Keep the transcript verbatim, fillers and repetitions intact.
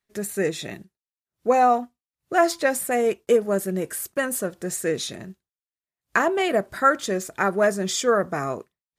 decision. Well, let's just say it was an expensive decision. I made a purchase I wasn't sure about,